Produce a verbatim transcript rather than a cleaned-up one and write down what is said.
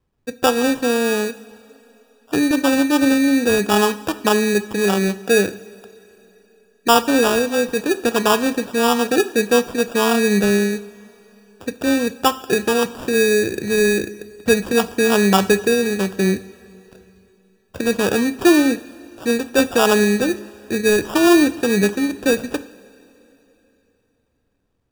했다고 해서 한두 번 해보긴 했는데 나랑 딱 맞는 느낌은 아니었고, 나도 라이브에서도 내가 나비를 좋아하고 의도어치를 좋아하는데 그때 딱 의도어치를 벤치마킹한 나를 뜨는 거지. 그래서 엄청 중독될 줄 알았는데 이게 상황이 좀 내전부터 시작